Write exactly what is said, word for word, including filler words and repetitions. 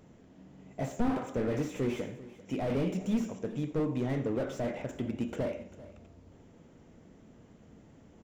As part of the registration, the identities of the people behind the website have to be declared.